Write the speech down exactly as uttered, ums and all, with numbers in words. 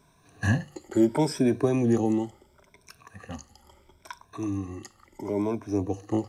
Hein? Ça dépend si c'est des poèmes ou des romans. D'accord. Hum, vraiment le plus important,